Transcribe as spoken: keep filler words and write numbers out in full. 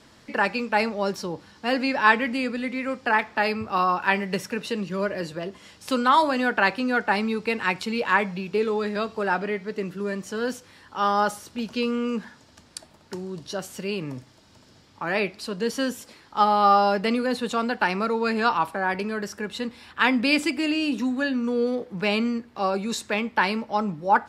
tracking time also. Well, we've added the ability to track time uh, and a description here as well. So now when you're tracking your time, you can actually add detail over here, collaborate with influencers, uh, speaking to Jasrain. All right, so this is, uh, then you can switch on the timer over here after adding your description, and basically you will know when uh, you spend time on what